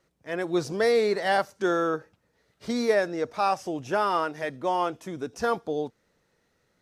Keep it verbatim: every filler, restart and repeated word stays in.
And it was made after he and the Apostle John had gone to the temple